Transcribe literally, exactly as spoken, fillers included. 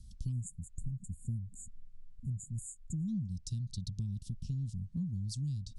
The place was plenty French, and she was strongly tempted to buy it for Clover or Rose Red.